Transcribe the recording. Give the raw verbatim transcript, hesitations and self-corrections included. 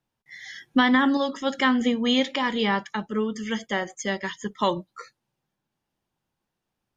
Mae'n amlwg fod ganddi wir gariad a brwdfrydedd tuag at y pwnc.